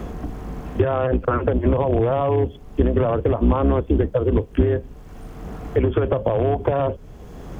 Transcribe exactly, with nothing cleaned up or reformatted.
Ya entran también los abogados, tienen que lavarse las manos, desinfectarse los pies, el uso de tapabocas,